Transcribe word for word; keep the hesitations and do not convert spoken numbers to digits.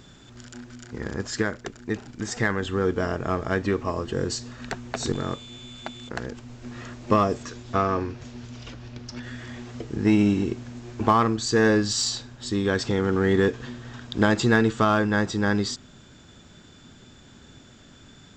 Yeah, it's got it, this camera is really bad. I, I do apologize. Zoom out. All right, but um, the bottom says, so you guys can't even read it. nineteen ninety-five, nineteen ninety-six.